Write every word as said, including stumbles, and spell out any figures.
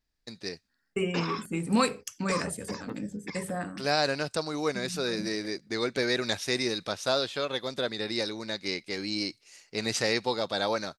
Sí, sí, sí, muy, muy gracioso también eso- esa. Claro, no está muy bueno eso de, de- de- de golpe ver una serie del pasado. Yo recontra miraría alguna que, que vi en esa época para, bueno,